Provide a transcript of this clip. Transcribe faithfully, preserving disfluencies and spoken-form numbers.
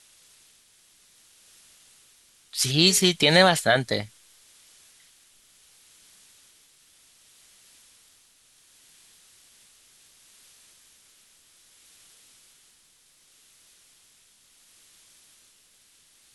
Sí, sí, tiene bastante.